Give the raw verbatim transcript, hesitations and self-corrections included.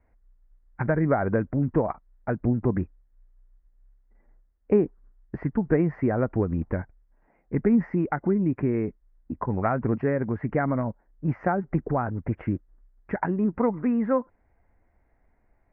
ad arrivare dal punto A al punto B. E se tu pensi alla tua vita e pensi a quelli che con un altro gergo si chiamano i salti quantici, cioè all'improvviso